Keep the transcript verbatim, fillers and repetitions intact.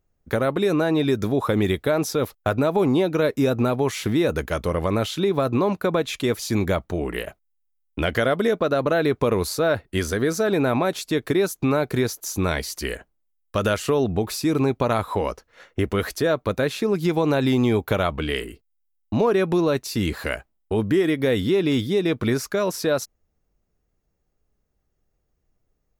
Корабли наняли двух американцев, одного негра и одного шведа, которого нашли в одном кабачке в Сингапуре. На корабле подобрали паруса и завязали на мачте крест-накрест снасти. Подошел буксирный пароход и, пыхтя, потащил его на линию кораблей. Море было тихо, у берега еле-еле плескался